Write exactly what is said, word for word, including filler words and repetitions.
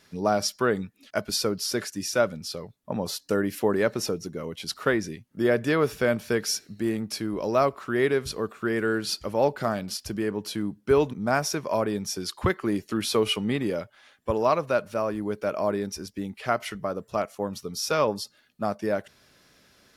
last spring, episode sixty-seven. So almost thirty, forty episodes ago, which is crazy. The idea with fanfics being to allow creatives or creators of all kinds to be able to build massive audiences quickly through social media. But a lot of that value with that audience is being captured by the platforms themselves, not the actual